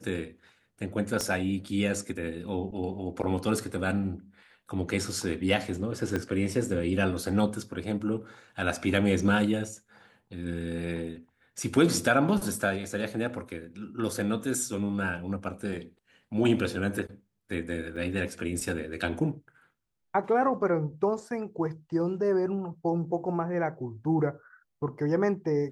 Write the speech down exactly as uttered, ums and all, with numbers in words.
te, te encuentras ahí guías que te, o, o, o promotores que te dan como que esos eh, viajes, ¿no? Esas experiencias de ir a los cenotes, por ejemplo, a las pirámides mayas. eh, si puedes visitar ambos, está- estaría genial porque los cenotes son una, una parte muy impresionante de, de, de ahí de la experiencia de, de Cancún. Ah, claro, pero entonces en cuestión de ver un, po- un poco más de la cultura, porque obviamente